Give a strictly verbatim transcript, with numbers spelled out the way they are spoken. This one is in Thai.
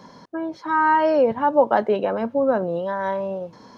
ไม่ใช่ ถ้าปกติแกไม่พูดแบบนี้ไง